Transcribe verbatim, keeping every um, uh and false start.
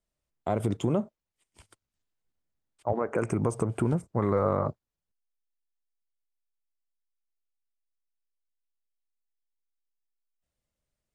عارف التونه؟ عمرك اكلت الباستا بالتونه ولا؟